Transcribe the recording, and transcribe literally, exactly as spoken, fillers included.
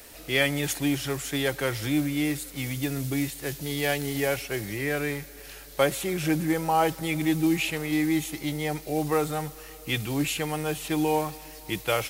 И они, слышавшие, яко жив есть, и виден бысть от неяния яша веры, по сих же двема от них грядущим явись и нем образом, идущему на село, и та ж